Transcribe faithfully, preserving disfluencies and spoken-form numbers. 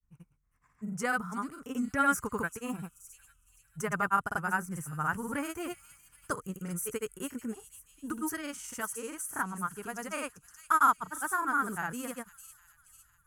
جب ہم in terms کو کرتے ہیں، جب آپ پرواز میں سوار ہو رہے تھے تو ان میں سے ایک نے دوسرے شخص کے سامان کے بجائے آپ کا سامان اتار دیا،